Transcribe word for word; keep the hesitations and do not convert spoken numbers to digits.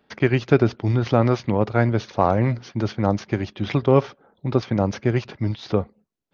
Finanzgerichte des Bundeslandes Nordrhein-Westfalen sind das Finanzgericht Düsseldorf und das Finanzgericht Münster.